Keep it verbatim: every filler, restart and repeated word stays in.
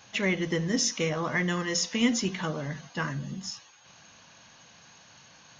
saturated in this scale are known as fancy color diamonds.